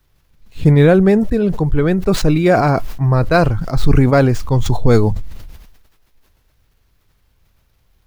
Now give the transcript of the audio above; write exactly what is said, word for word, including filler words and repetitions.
Generalmente en el complemento salía a "matar" a sus rivales con su juego.